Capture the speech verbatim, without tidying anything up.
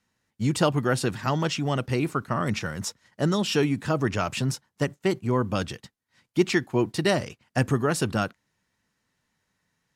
You tell Progressive how much you want to pay for car insurance, and they'll show you coverage options that fit your budget. Get your quote today at Progressive dot com.